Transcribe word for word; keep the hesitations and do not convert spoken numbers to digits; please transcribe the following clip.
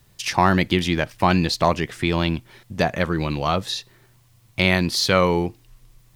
charm. It gives you that fun, nostalgic feeling that everyone loves. And so